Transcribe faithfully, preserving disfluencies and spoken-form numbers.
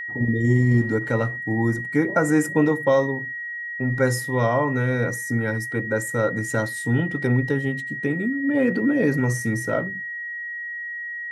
com medo, aquela coisa. Porque às vezes quando eu falo com o pessoal, né, assim, a respeito dessa, desse assunto, tem muita gente que tem medo mesmo, assim, sabe?